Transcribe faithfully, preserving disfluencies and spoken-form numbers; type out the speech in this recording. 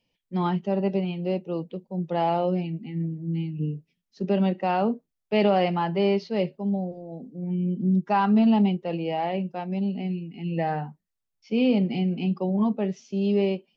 no va a estar dependiendo de productos comprados en, en el supermercado, pero además de eso es como un, un cambio en la mentalidad, un cambio en, en- en la, sí, en, en, en cómo uno percibe.